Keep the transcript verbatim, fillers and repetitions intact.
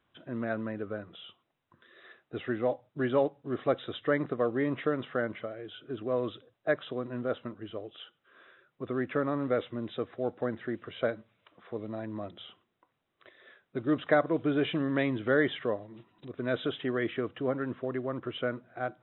and man-made events. This result, result reflects the strength of our reinsurance franchise, as well as excellent investment results, with a return on investments of four point three percent for the nine months. The group's capital position remains very strong, with an S S T ratio of two hundred forty-one percent at